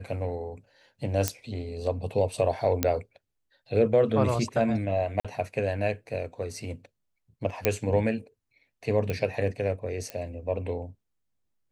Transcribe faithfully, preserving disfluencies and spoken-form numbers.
كانوا الناس بيظبطوها بصراحة أول بأول. غير برضو إن في خلاص تمام. كام متحف كده هناك كويسين. متحف اسمه رومل، في برضو شوية حاجات كده كويسة يعني برضو.